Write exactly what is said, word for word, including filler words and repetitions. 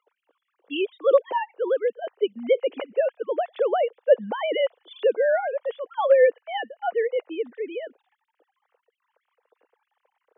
Each little pack delivers a significant dose of electrolytes, physitis, sugar, artificial colors, and other iffy ingredients.